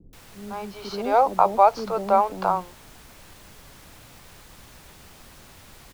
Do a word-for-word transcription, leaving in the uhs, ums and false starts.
Найди сериал аббатство даунтон.